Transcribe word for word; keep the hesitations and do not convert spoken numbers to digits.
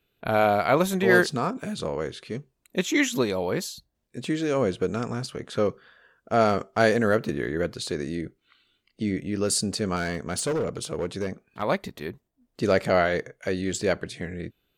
Uh, I listened to well, your... it's not as always, Q. It's usually always. It's usually always, but not last week. So uh, I interrupted you. You're about to say that you you you listened to my, my solo episode. What'd you think? I liked it, dude. Do you like how I, I used the opportunity